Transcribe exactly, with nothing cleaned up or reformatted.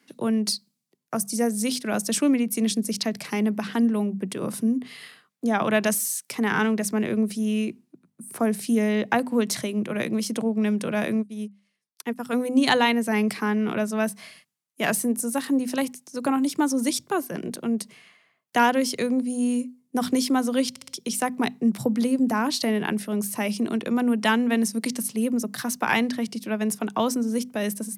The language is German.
und aus dieser Sicht oder aus der schulmedizinischen Sicht halt keine Behandlung bedürfen. Ja, oder dass, keine Ahnung, dass man irgendwie voll viel Alkohol trinkt oder irgendwelche Drogen nimmt oder irgendwie einfach irgendwie nie alleine sein kann oder sowas. Ja, es sind so Sachen, die vielleicht sogar noch nicht mal so sichtbar sind und dadurch irgendwie noch nicht mal so richtig, ich sag mal, ein Problem darstellen, in Anführungszeichen. Und immer nur dann, wenn es wirklich das Leben so krass beeinträchtigt oder wenn es von außen so sichtbar ist, dass es